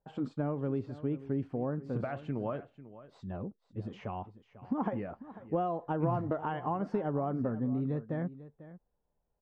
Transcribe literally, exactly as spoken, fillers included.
Sebastian Snow released this week, three four. And says, Sebastian what? Snow? Is it Shaw? Yeah. Well, I Roddenberry, I honestly, I Roddenberry needed it there.